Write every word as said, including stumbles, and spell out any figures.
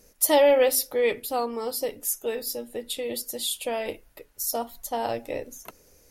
Terrorist groups almost exclusively choose to strike soft targets.